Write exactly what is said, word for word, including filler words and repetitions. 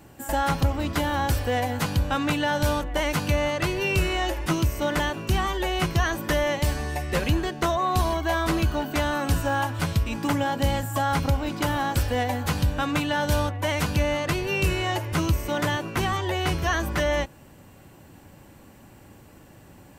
Desaprovechaste, a mi lado te quería y tú sola te alejaste. Te brindé toda mi confianza y tú la desaprovechaste. A mi lado te quería y tú sola te alejaste.